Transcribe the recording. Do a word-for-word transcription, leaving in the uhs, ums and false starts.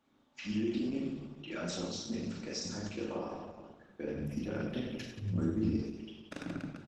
Viele Dinge, die ansonsten in Vergessenheit geraten, werden wiederentdeckt und neu belebt.